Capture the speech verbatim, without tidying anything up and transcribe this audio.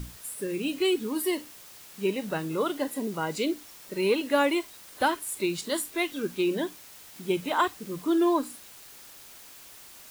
سٲری گٔیہِ روٗزِتھ ییٚلہِ بنگلور گژھن واجیٚنۍ ریل گاڑِ تتھ سٹیشنس پٮ۪ٹھ رُکییہِ نہٕ ییٚتہِ اتھ رُکُن اوس۔